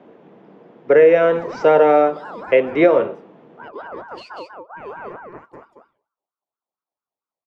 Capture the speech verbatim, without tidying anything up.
Brian, Sarah, and Dion.